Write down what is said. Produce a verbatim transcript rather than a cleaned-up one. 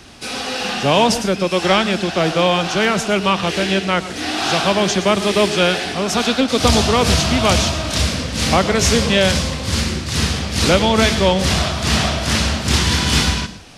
Za ostre to dogranie tutaj do Andrzeja Stelmacha. Ten jednak zachował się bardzo dobrze. A w zasadzie tylko to mógł robić, śpiwać agresywnie lewą ręką.